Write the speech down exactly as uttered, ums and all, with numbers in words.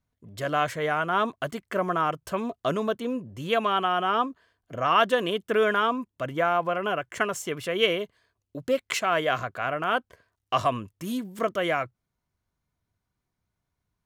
जलाशयानाम् अतिक्रमणार्थम् अनुमतिं दीयमानानां राजनेतॄणां पर्यावरणरक्षणस्य विषये उपेक्षायाः कारणात् अहं तीव्रतया